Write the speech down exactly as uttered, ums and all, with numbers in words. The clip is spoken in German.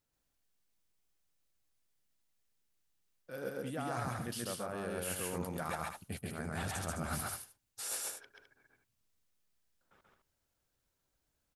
Äh, ja, ja, mittlerweile schon. schon. Ja, ja, ich bin ein älterer Mann.